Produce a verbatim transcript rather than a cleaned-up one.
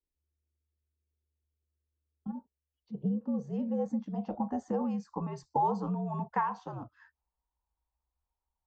Inclusive, recentemente aconteceu isso com meu esposo no no caixa